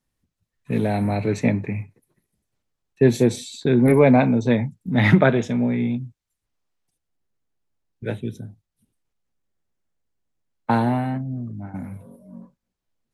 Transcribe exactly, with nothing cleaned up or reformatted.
de la más reciente. Sí, Es, es, es muy buena, no sé, me parece muy graciosa. Ah,